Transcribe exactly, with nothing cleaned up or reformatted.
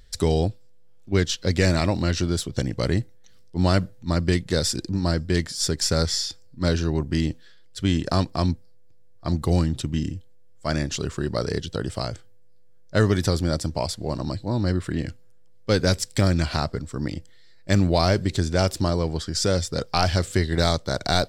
goal, which again, I don't measure this with anybody, but my, my big guess, my big success measure would be to be, I'm, I'm, I'm going to be financially free by the age of thirty-five. Everybody tells me that's impossible. And I'm like, well, maybe for you, but that's going to happen for me. And why? Because that's my level of success, that I have figured out that at